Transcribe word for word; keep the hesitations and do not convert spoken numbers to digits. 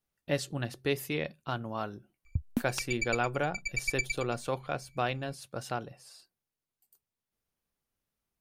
Es una especie anual, casi glabra excepto las hojas vainas basales.